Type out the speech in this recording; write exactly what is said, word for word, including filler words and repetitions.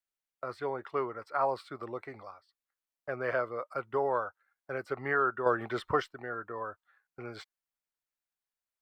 That's the only clue, and it's Alice Through the Looking Glass. And they have a, a door, and it's a mirror door, and you just push the mirror door, and then just